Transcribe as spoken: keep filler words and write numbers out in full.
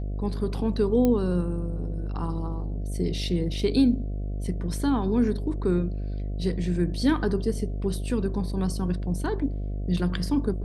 contre trente euros euh, à, c'est chez, chez In. C'est pour ça, hein, moi je trouve que j'ai- je veux bien adopter cette posture de consommation responsable, mais j'ai l'impression que